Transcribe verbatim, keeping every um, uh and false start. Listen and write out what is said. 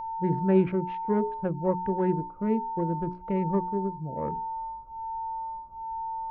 These measured strokes have worked away the creek where the Biscay hooker was moored.